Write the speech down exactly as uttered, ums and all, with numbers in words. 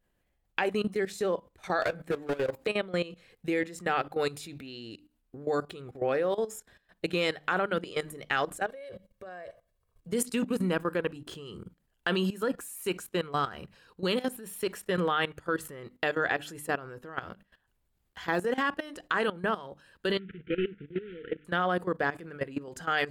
I think they're still part of the royal family. They're just not going to be working royals. Again, I don't know the ins and outs of it, but this dude was never going to be king. I mean, he's like sixth in line. When has the sixth in line person ever actually sat on the throne? Has it happened? I don't know. But in today's world, it's not like we're back in the medieval times